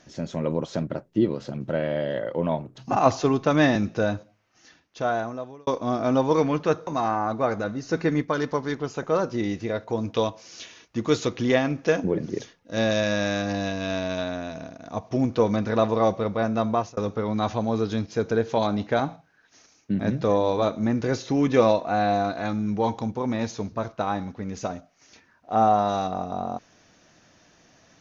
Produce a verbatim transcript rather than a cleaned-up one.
nel senso è un lavoro sempre attivo, sempre o no? Ma assolutamente. Cioè, è un lavoro, è un lavoro molto attivo, ma guarda, visto che mi parli proprio di questa cosa, ti, ti racconto di questo cliente. Volentieri. Eh, appunto, mentre lavoravo per brand ambassador per una famosa agenzia telefonica, ho Mhm. detto, "Va- mentre studio eh, è un buon compromesso, un part-time, quindi sai, ah,